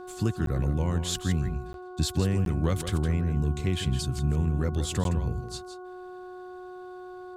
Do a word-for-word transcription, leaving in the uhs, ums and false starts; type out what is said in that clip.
flickered on a large screen, displaying the rough terrain and locations of known rebel strongholds.